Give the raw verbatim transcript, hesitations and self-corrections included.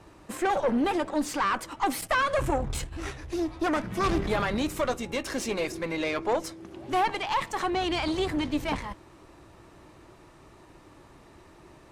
Flo onmiddellijk ontslaat op staande voet. Ja, maar Florie... Ja, maar niet voordat hij dit gezien heeft, meneer Leopold. We hebben de echte gemene en liegende die veggen.